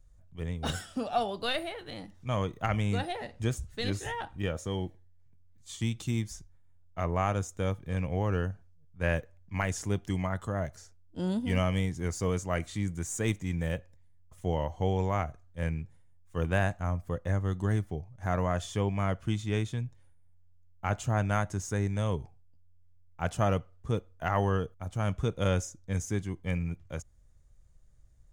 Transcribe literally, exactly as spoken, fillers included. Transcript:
But anyway. Oh, well, go ahead then. No, I mean, go ahead. Just finish just, it out. Yeah. So she keeps a lot of stuff in order that might slip through my cracks. Mm-hmm. You know what I mean? So it's like she's the safety net for a whole lot. And for that, I'm forever grateful. How do I show my appreciation? I try not to say no. I try to put our, I try and put us in situ in a